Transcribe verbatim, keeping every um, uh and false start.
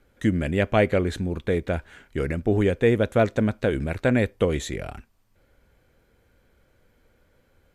Kymmeniä paikallismurteita, joiden puhujat eivät välttämättä ymmärtäneet toisiaan.